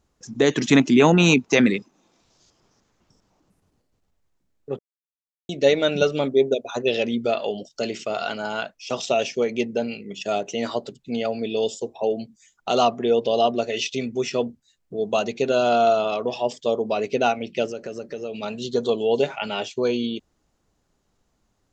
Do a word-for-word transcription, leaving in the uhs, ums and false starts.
في بداية روتينك اليومي بتعمل إيه؟ دايمًا لازمًا بيبدأ بحاجة غريبة أو مختلفة، أنا شخص عشوائي جدًا، مش هتلاقيني حاطط روتين يومي اللي هو الصبح أقوم ألعب رياضة، ألعب لك عشرين push up وبعد كده أروح أفطر وبعد كده أعمل كذا، كذا، كذا وما عنديش جدول واضح، أنا عشوائي